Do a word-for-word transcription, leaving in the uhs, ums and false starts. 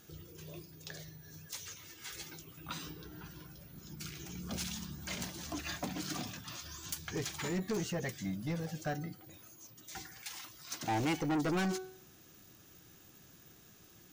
Eh, itu isi ada gigi rasa tadi. Nah ini teman-teman,